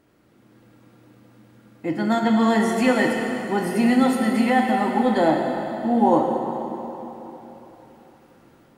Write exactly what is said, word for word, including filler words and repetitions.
Это надо было сделать вот с девяносто девятого года по